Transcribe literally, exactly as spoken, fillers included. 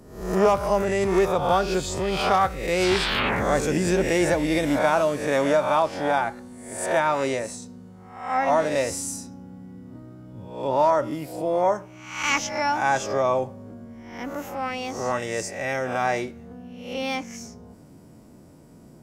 Coming in with a bunch of slingshot bays. Alright, so these are the bays that we're going to be battling today. We have Valtryek, Scalius, Artemis, Valar B four, Astro, Astro, Emperor Fornius, Fornius, Air Knight, Phoenix,